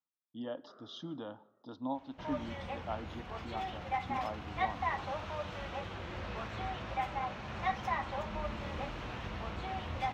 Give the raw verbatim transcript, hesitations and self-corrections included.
Yet the Suda does not attribute the Aijyatthata to either one.